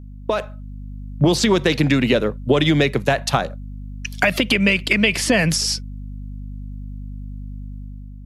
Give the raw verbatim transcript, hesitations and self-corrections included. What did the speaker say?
but we'll see what they can do together. What do you make of that tie-up? I think it make it makes sense.